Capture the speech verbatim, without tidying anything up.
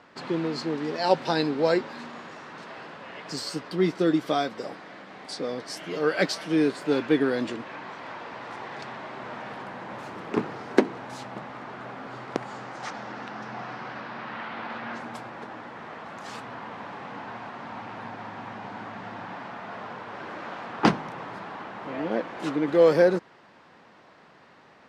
It's going to be an Alpine white. This is a three thirty-five though, so it's the, or X three. It's the bigger engine. All right, I'm going to go ahead.